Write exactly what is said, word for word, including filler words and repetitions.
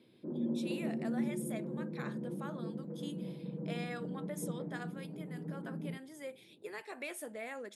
Um dia ela recebe uma carta falando que, eh, uma pessoa estava entendendo o que ela estava querendo dizer. E na cabeça dela